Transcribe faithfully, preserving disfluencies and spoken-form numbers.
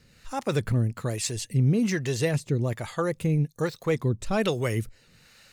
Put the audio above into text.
top of the current crisis, a major disaster like a hurricane, earthquake, or tidal wave